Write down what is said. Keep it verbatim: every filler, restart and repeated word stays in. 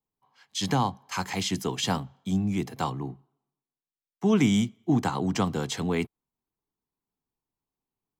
直到他开始走上音乐的道路。玻璃误打误撞地成为